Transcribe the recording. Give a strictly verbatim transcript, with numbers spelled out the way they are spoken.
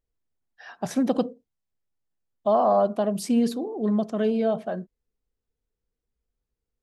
اصل انت كنت، اه انت رمسيس والمطريه فانت.